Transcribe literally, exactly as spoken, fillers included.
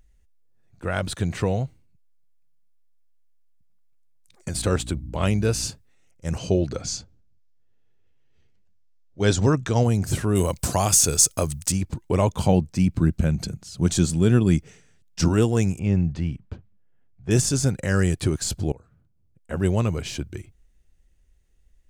grabs control and starts to bind us and hold us. As we're going through a process of deep, what I'll call deep repentance, which is literally drilling in deep, this is an area to explore. Every one of us should be.